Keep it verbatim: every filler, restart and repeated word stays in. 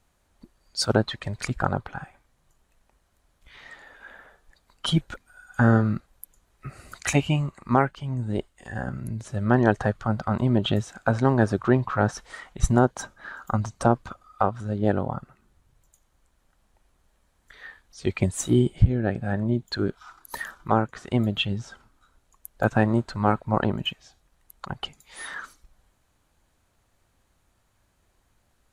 so that you can click on apply. Keep um, clicking, marking the, um, the manual type font on images as long as the green cross is not on the top of the yellow one. So you can see here that I need to mark the images, that I need to mark more images. Okay.